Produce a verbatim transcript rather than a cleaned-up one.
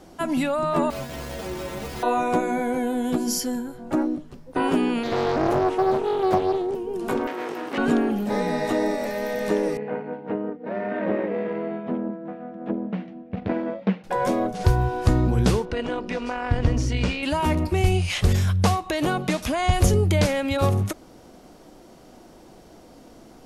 I'm yours. Well, open up your mind and see like me. Open up your plans and damn your